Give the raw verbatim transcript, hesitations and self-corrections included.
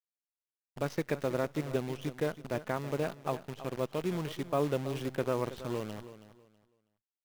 Va ser catedràtic de música de cambra al Conservatori Municipal de Música de Barcelona.